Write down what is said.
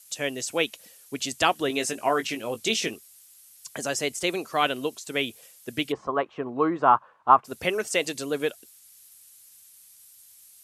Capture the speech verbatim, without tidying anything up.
turn this week, which is doubling as an Origin audition. As I said, Stephen Crichton looks to be the biggest selection loser after the Penrith Centre delivered